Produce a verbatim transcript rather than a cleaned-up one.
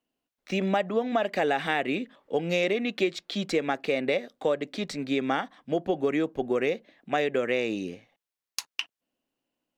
Thim maduong' mar Kalahari ong'ere nikech kite makende kod kit ngima mopogore opogore mayudore e iye.